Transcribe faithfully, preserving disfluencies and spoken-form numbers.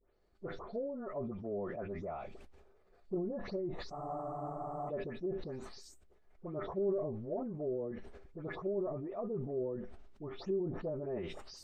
the corner of the board as a guide. So in this case, uh, that's a distance from the corner of one board to the corner of the other board was two and seven eighths.